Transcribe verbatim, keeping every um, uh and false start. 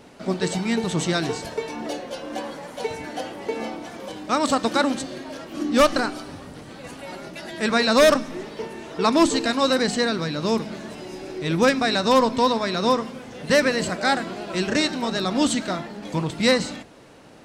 Acontecimientos sociales. Vamos a tocar un... Y otra, el bailador, la música no debe ser al bailador. El buen bailador o todo bailador debe de sacar el ritmo de la música con los pies.